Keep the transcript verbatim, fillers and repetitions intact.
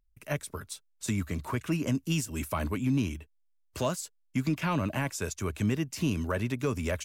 experts so you can quickly and easily find what you need. Plus, you can count on access to a committed team ready to go the extra